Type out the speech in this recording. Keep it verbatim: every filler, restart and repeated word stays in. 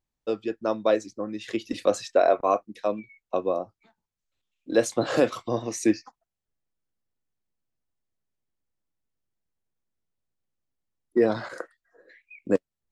Äh, Vietnam weiß ich noch nicht richtig, was ich da erwarten kann, aber lässt man einfach mal auf sich. Ja, nee.